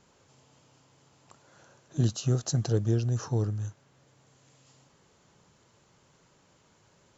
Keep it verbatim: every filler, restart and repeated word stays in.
литье в центробежной форме